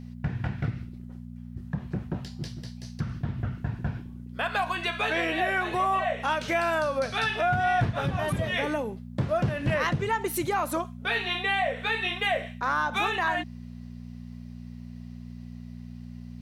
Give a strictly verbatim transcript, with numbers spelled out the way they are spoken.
Mama kunje Beningo agawe. Hello. Benine. Abila misigi also. Benine, benine. Ah, bona.